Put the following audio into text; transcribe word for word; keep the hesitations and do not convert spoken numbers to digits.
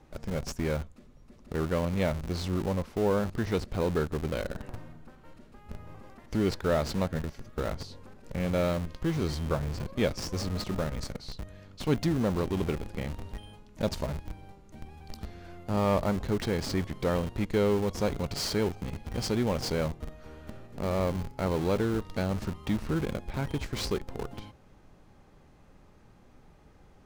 I think that's the uh, way we're going. Yeah, this is Route one oh four. I'm pretty sure that's Petalburg over there. Through this grass. I'm not going to go through the grass. And uh, I'm pretty sure this is Brownie's house. Yes, this is Mister Brownie's house. So I do remember a little bit about the game. That's fine. Uh, I'm Kote. I saved your darling Pico. What's that? You want to sail with me? Yes, I do want to sail. Um, I have a letter bound for Dewford and a package for Slateport.